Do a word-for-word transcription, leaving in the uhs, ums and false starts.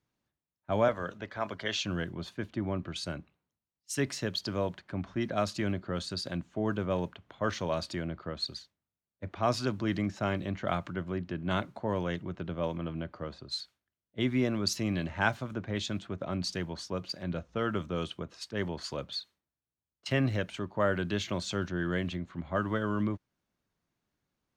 However, the complication rate was fifty-one percent. Six hips developed complete osteonecrosis and four developed partial osteonecrosis. A positive bleeding sign intraoperatively did not correlate with the development of necrosis. A V N was seen in half of the patients with unstable slips and a third of those with stable slips. ten hips required additional surgery ranging from hardware removal